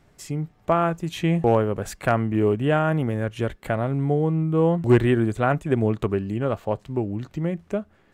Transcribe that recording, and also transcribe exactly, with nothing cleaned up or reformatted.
simpatici. Poi vabbè, scambio di anime, energia arcana al mondo, guerriero di Atlantide, molto bellino, da Fotbo Ultimate.